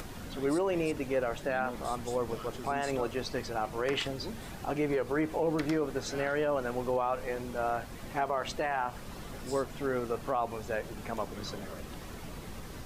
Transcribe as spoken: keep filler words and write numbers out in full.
So we really need to get our staff on board with what's planning, logistics, and operations. I'll give you a brief overview of the scenario, and then we'll go out and uh, have our staff work through the problems that can come up with the scenario.